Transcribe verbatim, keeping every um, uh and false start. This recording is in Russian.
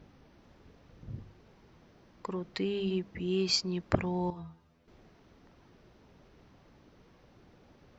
крутые песни про